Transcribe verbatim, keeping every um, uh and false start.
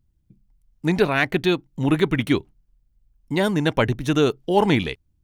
നിന്റെ റാക്കറ്റ് മുറുകെ പിടിക്കൂ. ഞാൻ നിന്നെ പഠിപ്പിച്ചത് ഓർമ്മയില്ലേ?